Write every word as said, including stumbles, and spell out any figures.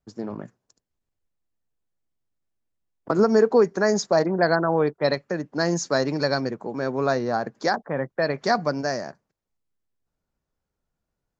उस दिनों में। मतलब मेरे को इतना इंस्पायरिंग लगा ना, वो एक कैरेक्टर इतना इंस्पायरिंग लगा मेरे को, मैं बोला यार क्या कैरेक्टर है, क्या बंदा है यार।